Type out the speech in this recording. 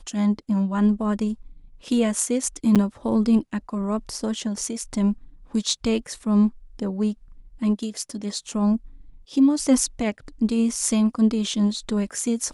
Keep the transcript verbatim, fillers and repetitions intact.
strength in one body, he assists in upholding a corrupt social system which takes from the weak and gives to the strong. He must expect these same conditions to exist